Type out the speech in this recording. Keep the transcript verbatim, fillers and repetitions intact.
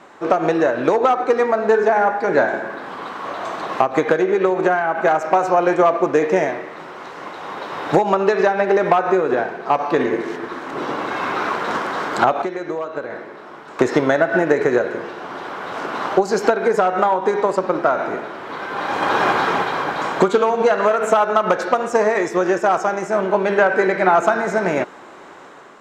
मिल जाए। लोग आपके लिए मंदिर जाएं, आप क्यों जाएं? आपके करीबी लोग जाएं, आपके आसपास वाले जो आपको देखें वो मंदिर जाने के लिए बाध्य हो जाएं, आपके लिए आपके लिए दुआ करें। इसकी मेहनत नहीं देखी जाती, उस स्तर की साधना होती तो सफलता आती है। कुछ लोगों की अनवरत साधना बचपन से है, इस वजह से आसानी से उनको मिल जाती है, लेकिन आसानी से नहीं है।